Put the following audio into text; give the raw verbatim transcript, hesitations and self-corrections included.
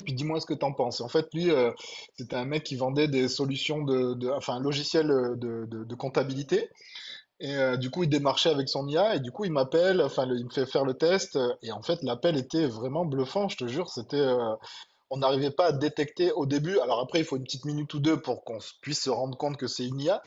puis dis-moi ce que t'en penses. En fait, lui, euh, c'était un mec qui vendait des solutions de, de enfin, un logiciel de, de, de comptabilité. Et euh, du coup, il démarchait avec son I A et du coup, il m'appelle, enfin, le- il me fait faire le test. euh, Et en fait, l'appel était vraiment bluffant, je te jure. C'était, euh, on n'arrivait pas à détecter au début. Alors après, il faut une petite minute ou deux pour qu'on s- puisse se rendre compte que c'est une I A.